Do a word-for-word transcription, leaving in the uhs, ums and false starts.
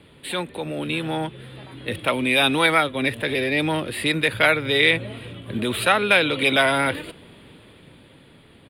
Cómo unimos esta unidad nueva con esta que tenemos sin dejar de, de usarla en lo que la